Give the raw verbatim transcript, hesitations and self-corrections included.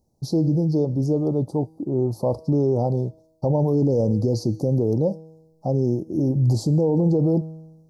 İşe gidince bize böyle çok e, farklı, hani tamam öyle yani, gerçekten de öyle. Hani e, dışında olunca böyle